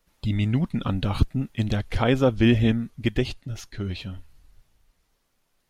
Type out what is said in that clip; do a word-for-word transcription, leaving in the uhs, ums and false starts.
Die Minutenandachten in der Kaiser-Wilhelm-Gedächtniskirche.